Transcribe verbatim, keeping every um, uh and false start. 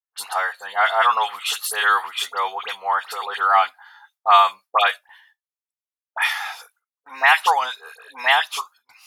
this entire thing. I, I don't know if we should stay there or if we should go. We'll get more into it later on. Um, but natural, natural,